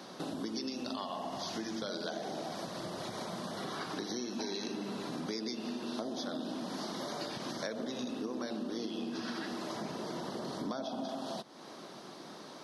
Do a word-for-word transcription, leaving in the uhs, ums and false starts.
beginning of spiritual life. This is the Vedic function. Every human being must